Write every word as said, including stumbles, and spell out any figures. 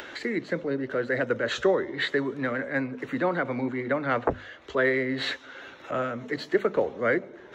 succeed simply because they have the best stories. They, you know, and if you don't have a movie, you don't have plays, um, it's difficult, right?